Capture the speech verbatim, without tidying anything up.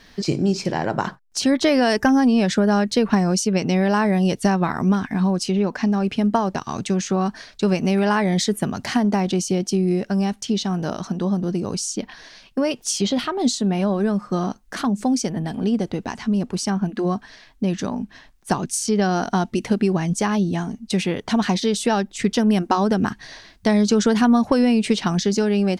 紧密起来了吧。其实这个刚刚您也说到这款游戏委内瑞拉人也在玩嘛，然后我其实有看到一篇报道，就说就委内瑞拉人是怎么看待这些基于 N F T 上的很多很多的游戏，因为其实他们是没有任何抗风险的能力的，对吧？他们也不像很多那种早期的呃比特币玩家一样，就是他们还是需要去挣面包的嘛。但是就说他们会愿意去尝试，就是因为